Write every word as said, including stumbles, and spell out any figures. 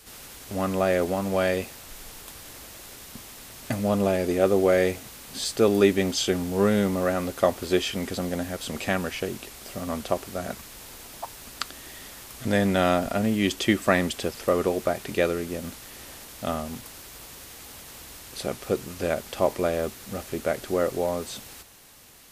one layer one way and one layer the other way, still leaving some room around the composition because I'm going to have some camera shake thrown on top of that. And then uh, I only use two frames to throw it all back together again. Um, so I put that top layer roughly back to where it was.